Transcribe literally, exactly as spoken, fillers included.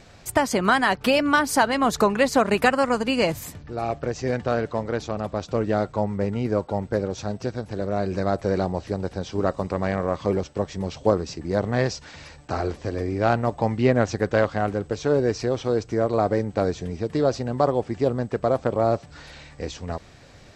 Esta semana, ¿qué más sabemos? Congreso, Ricardo Rodríguez. La presidenta del Congreso, Ana Pastor, ya ha convenido con Pedro Sánchez en celebrar el debate de la moción de censura contra Mariano Rajoy los próximos jueves y viernes. Tal celeridad no conviene al secretario general del P S O E, deseoso de estirar la venta de su iniciativa. Sin embargo, oficialmente para Ferraz es una